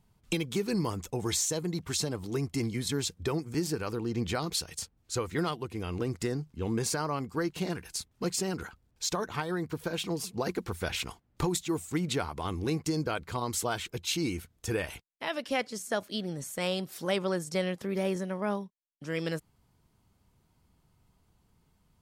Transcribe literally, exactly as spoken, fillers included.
In a given month, over seventy percent of LinkedIn users don't visit other leading job sites. So if you're not looking on LinkedIn, you'll miss out on great candidates like Sandra. Start hiring professionals like a professional. Post your free job on linkedin dot com slash achieve today. Ever catch yourself eating the same flavorless dinner three days in a row? Dreaming of